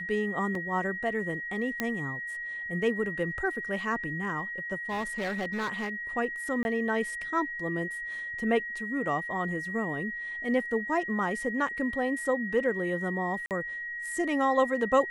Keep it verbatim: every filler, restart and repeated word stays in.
being on the water better than anything else, and they would have been perfectly happy now if the false hare had not had quite so many nice compliments to make to Rudolph on his rowing, and if the white mice had not complained so bitterly of them all for sitting all over the boat